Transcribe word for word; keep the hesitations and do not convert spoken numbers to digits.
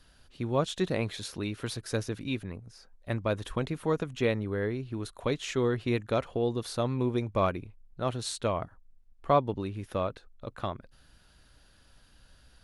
He watched it anxiously for successive evenings, and by the twenty-fourth of January he was quite sure he had got hold of some moving body, not a star. Probably, he thought, a comet.